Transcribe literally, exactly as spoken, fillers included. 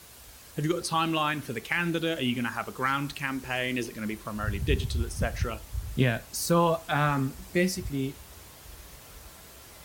Have you got a timeline for the candidate? Are you going to have a ground campaign? Is it going to be primarily digital, et cetera? Yeah. So um, basically,